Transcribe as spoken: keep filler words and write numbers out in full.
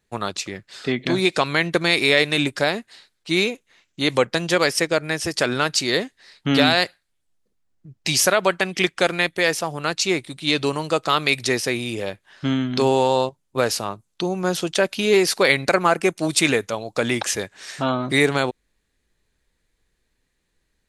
होना चाहिए। ठीक तो है। ये कमेंट में एआई ने लिखा है कि ये बटन जब ऐसे करने से चलना चाहिए, क्या हम्म। तीसरा बटन क्लिक करने पे ऐसा होना चाहिए, क्योंकि ये दोनों का काम एक जैसा ही है। तो हम्म। वैसा तो मैं सोचा कि ये इसको एंटर मार के पूछ ही लेता हूँ कलीग से। हाँ। फिर मैं